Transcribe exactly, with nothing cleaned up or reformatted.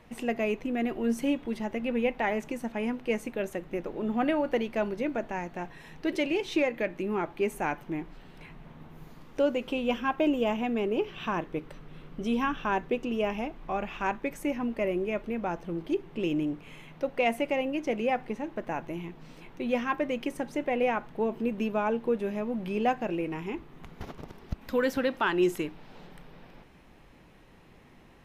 लगाई थी, मैंने उनसे ही पूछा था कि भैया टाइल्स की सफाई हम कैसे कर सकते हैं, तो उन्होंने वो तरीका मुझे बताया था। तो चलिए शेयर करती हूँ आपके साथ में। तो देखिए यहाँ पे लिया है मैंने हार्पिक, जी हाँ हार्पिक लिया है, और हार्पिक से हम करेंगे अपने बाथरूम की क्लीनिंग। तो कैसे करेंगे चलिए आपके साथ बताते हैं। तो यहाँ पे देखिए सबसे पहले आपको अपनी दीवार को जो है वो गीला कर लेना है थोड़े थोड़े पानी से।